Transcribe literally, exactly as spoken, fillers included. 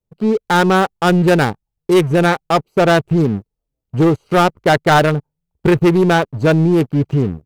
उनकी आमा अञ्जना एकजना अप्सरा थिइन् जो श्रापका कारण पृथ्वीमा जन्मिएकी थिइन्।